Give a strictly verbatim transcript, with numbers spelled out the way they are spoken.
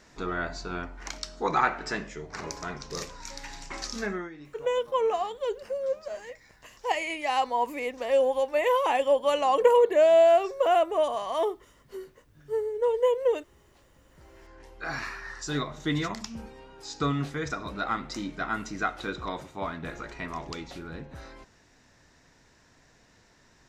rare, so thought that had potential, no thanks, but never really. เขาร้องกันคืนเลยให้ยามอร์ฟีนไปเขาก็ไม่หายเขาก็ร้องเท่าเดิมมาหมอโน่นนั่นนู่น So you got Finneon, Stunfisk, that's like the anti the anti Zapdos call for Fort Index that came out way too late.